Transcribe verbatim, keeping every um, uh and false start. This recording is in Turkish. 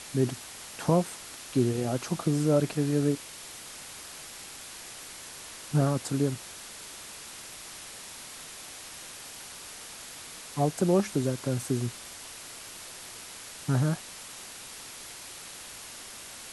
Böyle tuhaf geliyor ya. Çok hızlı hareket ediyor ve ha, hatırlıyorum. Altı boştu zaten sizin. Aha.